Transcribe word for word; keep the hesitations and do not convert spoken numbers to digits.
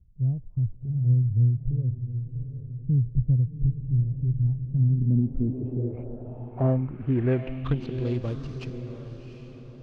Ralph Huston was very poor. His pathetic pictures did not find many purchasers, and he lived principally by teaching.